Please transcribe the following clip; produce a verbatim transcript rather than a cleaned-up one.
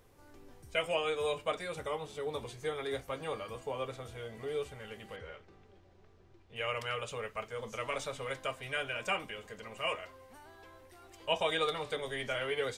Se han jugado todos los partidos, acabamos en segunda posición en la Liga Española. Dos jugadores han sido incluidos en el equipo ideal. Y ahora me habla sobre el partido contra el Barça, sobre esta final de la Champions que tenemos ahora. Ojo, aquí lo tenemos, tengo que quitar el vídeo que